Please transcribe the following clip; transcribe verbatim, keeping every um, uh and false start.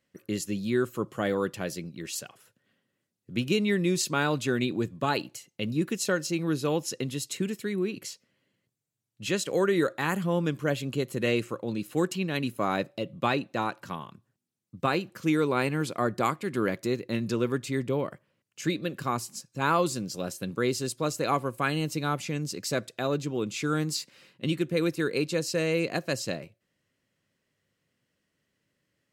is the year for prioritizing yourself. Begin your new smile journey with Byte, and you could start seeing results in just two to three weeks. Just order your at-home impression kit today for only fourteen ninety-five at byte dot com. Byte clear liners are doctor-directed and delivered to your door. Treatment costs thousands less than braces, plus they offer financing options, accept eligible insurance, and you could pay with your H S A, F S A.